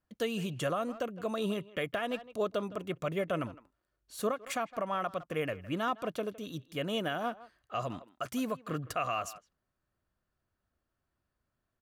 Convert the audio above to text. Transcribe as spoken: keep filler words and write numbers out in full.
तैः जलान्तर्गमैः टैटानिक् पोतं प्रति पर्यटनं सुरक्षाप्रमाणपत्रेण विना प्रचलति इत्यनेन अहम् अतीव क्रुद्धः अस्मि।